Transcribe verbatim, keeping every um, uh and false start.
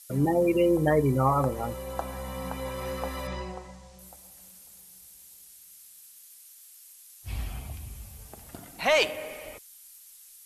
Maybe, maybe not, I don't know. Hey!